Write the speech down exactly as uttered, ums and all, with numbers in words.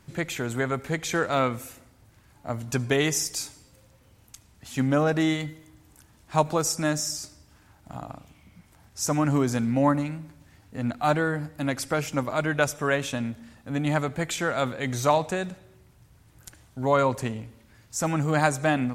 pictures. We have a picture of, of debased humility, helplessness, uh, someone who is in mourning, in utter, an expression of utter desperation. And then you have a picture of exalted royalty, someone who has been